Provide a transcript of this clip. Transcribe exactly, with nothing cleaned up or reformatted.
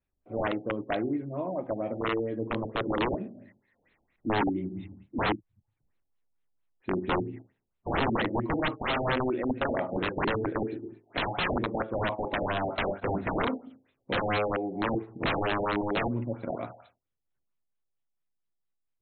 guay todo el país, ¿no? Acabar de, de conocerlo bien. Y, y sí, sí. Bueno, y allí cómo está el, el trabajo, después de trabajar, ¿no puedes trabajo para, para hacer un trabajo? O, o, o, o, o muchos trabajos.